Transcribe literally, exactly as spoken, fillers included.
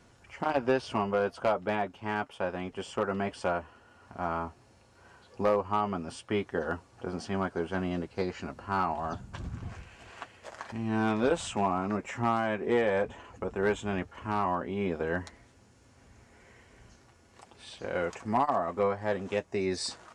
Try this one, but it's got bad caps, I think. It just sort of makes a uh, low hum in the speaker. Doesn't seem like there's any indication of power. And this one, we tried it, but there isn't any power either. So tomorrow I'll go ahead and get these